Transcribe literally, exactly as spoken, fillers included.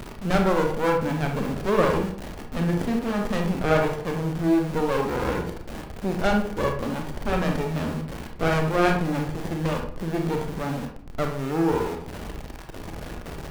number of workmen have been employed, and the superintending artist has improved the laborers, whose unskillfulness tormented him by obliging them to submit to the discipline of the rules.